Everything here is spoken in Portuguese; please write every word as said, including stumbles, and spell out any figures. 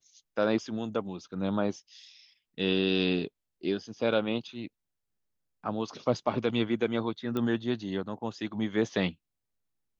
tá nesse mundo da música, né? Mas é, eu, sinceramente, a música faz parte da minha vida, da minha rotina, do meu dia a dia. Eu não consigo me ver sem.